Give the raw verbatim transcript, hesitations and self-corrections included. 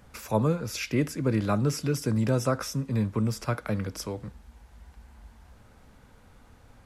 Fromme ist stets über die Landesliste Niedersachsen in den Bundestag eingezogen.